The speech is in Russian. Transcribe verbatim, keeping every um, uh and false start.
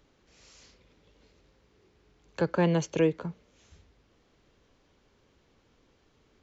какая настройка